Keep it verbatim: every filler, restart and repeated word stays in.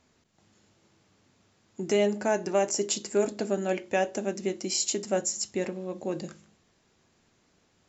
днк двадцать четвертого ноль пятого две тысячи двадцать первого года